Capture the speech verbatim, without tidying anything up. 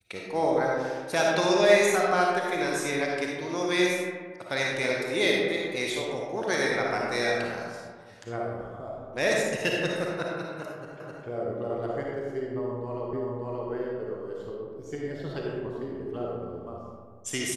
que cobra. O sea, toda esa parte financiera que tú no ves frente al cliente, eso ocurre en la parte de atrás. Claro. ¿Ves? Claro, claro, la gente sí no, no lo ve, no lo ve, pero eso, sin eso sería imposible, claro, lo demás. Sí,